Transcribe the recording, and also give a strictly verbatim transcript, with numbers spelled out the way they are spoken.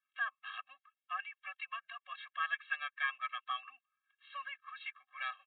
सच्चा भावुक अनि प्रतिबद्ध पशुपालकसँग काम गर्न पाउनु सधैँ खुसीको कुरा हो।